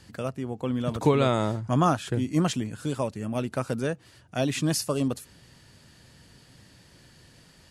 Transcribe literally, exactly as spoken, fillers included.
קראתי בו כל מילה בתפילה. ממש, כי אמא שלי הכריחה אותי, אמרה לי, קח את זה. היה לי שני ספרים בתפילה.